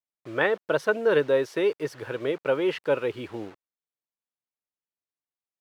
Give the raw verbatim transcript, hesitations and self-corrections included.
मैं प्रसन्न हृदय से इस घर में प्रवेश कर रही हूँ।